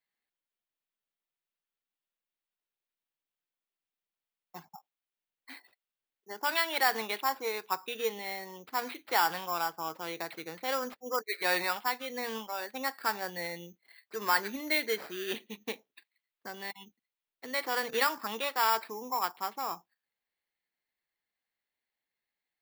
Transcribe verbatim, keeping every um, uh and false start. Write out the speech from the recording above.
네, 성향이라는 게 사실 바뀌기는 참 쉽지 않은 거라서 저희가 지금 새로운 친구를 열 명 사귀는 걸 생각하면은 좀 많이 힘들듯이 저는 근데 저는 이런 관계가 좋은 것 같아서